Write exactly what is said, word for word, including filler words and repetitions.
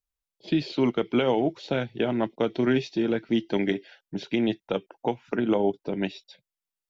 Siis sulgeb Leo ukse ja annab ka turistile kviitungi, mis kinnitab kohvri loovuttamist.